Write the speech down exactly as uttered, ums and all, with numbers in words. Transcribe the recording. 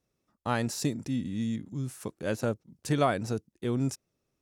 egensindig i udfor, altså tilegne sig evnen